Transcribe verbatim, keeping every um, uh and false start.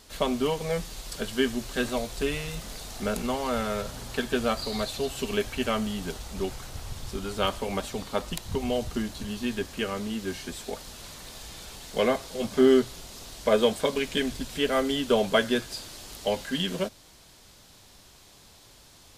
Van Doorne, je vais vous présenter maintenant euh, quelques informations sur les pyramides. Donc, c'est des informations pratiques, comment on peut utiliser des pyramides chez soi. Voilà, on peut par exemple fabriquer une petite pyramide en baguette en cuivre.